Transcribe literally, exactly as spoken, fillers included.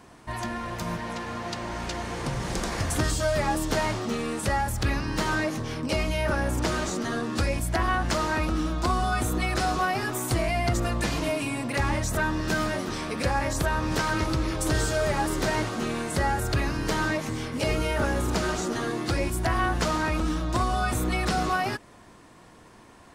Слышу я сплетни за спиной, мне невозможно быть с тобой. Пусть не думают все, что ты не играешь со мной, играешь со мной. Слышу я сплетни за спиной, мне невозможно быть с тобой. Пусть не думают.